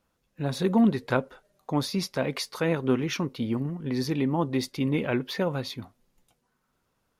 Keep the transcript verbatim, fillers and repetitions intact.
La seconde étape consiste à extraire de l'échantillon les éléments destinés à l'observation.